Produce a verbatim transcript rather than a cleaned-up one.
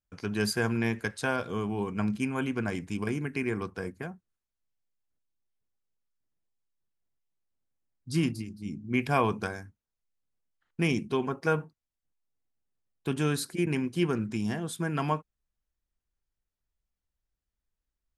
मतलब जैसे हमने कच्चा वो नमकीन वाली बनाई थी, वही मटेरियल होता है क्या? जी जी जी, मीठा होता है। नहीं तो मतलब, तो जो इसकी निमकी बनती हैं उसमें नमक।